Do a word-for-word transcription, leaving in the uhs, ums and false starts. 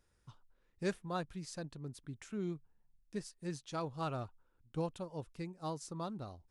If my presentiments be true, this is Jauhara, daughter of King Al-Samandal.